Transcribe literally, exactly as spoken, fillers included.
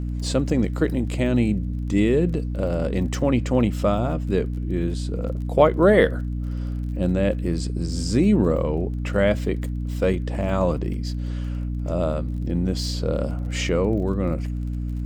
something that Crittenden County did uh, in twenty twenty-five that is uh, quite rare, and that is zero traffic fatalities. Uh, in this uh, show, we're going to